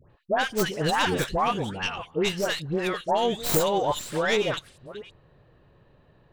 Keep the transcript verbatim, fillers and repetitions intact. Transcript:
That's, that's, like, that's the problem now, is that they're all so afraid of